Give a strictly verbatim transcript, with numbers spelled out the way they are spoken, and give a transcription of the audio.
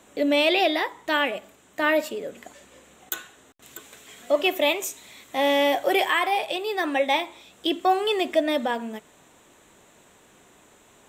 ഇത് മേലെയല്ല, താഴെ താഴെ ചെയ്ത് കൊടുക്കാം. ഓക്കെ ഫ്രണ്ട്സ്, ഒരു അര ഇനി നമ്മളുടെ ഈ പൊങ്ങി നിൽക്കുന്ന ഭാഗങ്ങൾ